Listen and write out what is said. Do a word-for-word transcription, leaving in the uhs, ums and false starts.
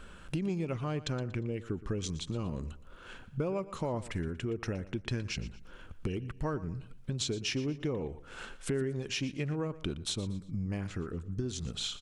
deeming it a high time to make her presence known. Bella coughed here to attract attention, begged pardon, and said she would go, fearing that she interrupted some matter of business.